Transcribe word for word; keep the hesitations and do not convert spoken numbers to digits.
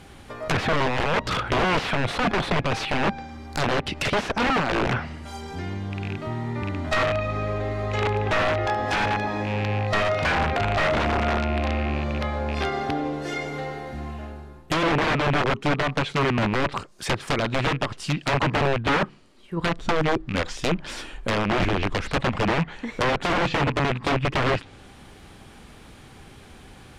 Sur la vôtre, l'émission cent pour cent Passion avec Chris Arnold. Et on va de retour dans Personnellement Vôtre, cette fois la deuxième partie en compagnie de Yura Kielo. Merci. Euh, moi je ne coche pas ton prénom. Euh, toi aussi en compagnie de ton guitariste.